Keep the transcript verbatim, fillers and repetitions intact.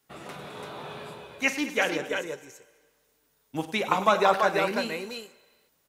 कैसी प्यारी हदीस है। मुफ्ती अहमद यार का नईमी